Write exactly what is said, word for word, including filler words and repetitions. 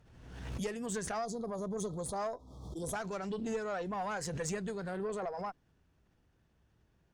y el niño se estaba haciendo pasar por secuestrado y le estaba cobrando un dinero a la misma mamá, setecientos cincuenta mil pesos a la mamá.